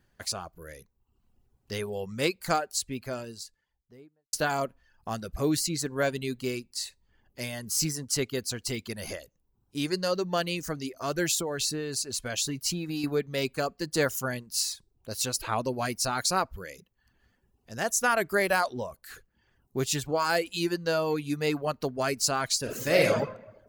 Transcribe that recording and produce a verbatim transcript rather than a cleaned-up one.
operate. They will make cuts because they missed out on the postseason revenue gate and season tickets are taking a hit. Even though the money from the other sources, especially T V, would make up the difference, that's just how the White Sox operate. And that's not a great outlook, which is why even though you may want the White Sox to fail,